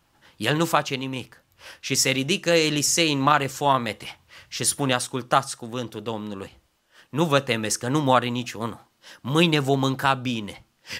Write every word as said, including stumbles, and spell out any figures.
El nu face nimic. Și se ridică Elisei în mare foamete și spune, ascultați cuvântul Domnului. Nu vă temeți că nu moare niciunul. Mâine vom mânca bine.